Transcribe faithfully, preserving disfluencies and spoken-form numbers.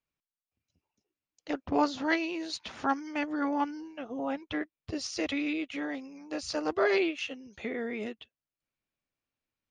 It was raised from everyone who entered the city during the celebration period.